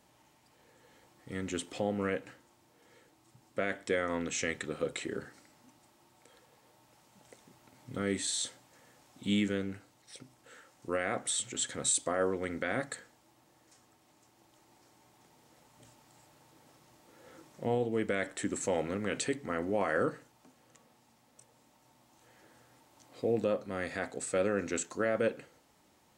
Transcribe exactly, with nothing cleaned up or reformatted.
and just palmer it back down the shank of the hook here. Nice even wraps, just kind of spiraling back all the way back to the foam. Then I'm going to take my wire, hold up my hackle feather, and just grab it